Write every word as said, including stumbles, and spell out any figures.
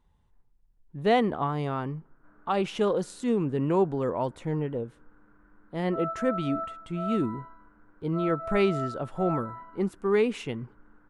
Then, Aion, I shall assume the nobler alternative, and attribute to you, in your praises of Homer, inspiration